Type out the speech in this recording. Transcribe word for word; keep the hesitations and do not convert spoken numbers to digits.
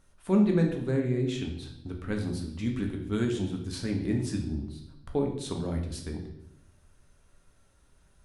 Fundamental variations, the presence of duplicate versions of the same incidents, points, some writers think,